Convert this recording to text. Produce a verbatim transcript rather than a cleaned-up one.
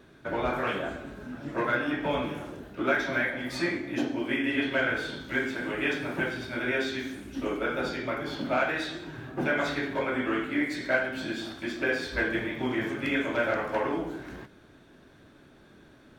Πολλά χρόνια. Προκαλεί λοιπόν τουλάχιστον έκπληξη η σπουδή λίγες μέρες πριν τις εκλογές να φέρει στη συνεδρίαση στο ΔΣ της Χάρης θέμα σχετικό με την προκήρυξη κάλυψης της θέσης καλλιτεχνικού διευθυντή για το μέγαρο χορού